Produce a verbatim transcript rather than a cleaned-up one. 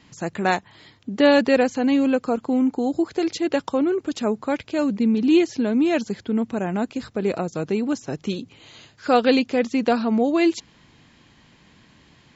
سکړه. د د رسنیو له کارکوونکو وغوښتل چې د قانون په چوکاټ کې او د ملي اسلامي ارزښتونو په رڼا کې خپلې ازادۍ وساتي. ښاغلي کرزي دا هم وویل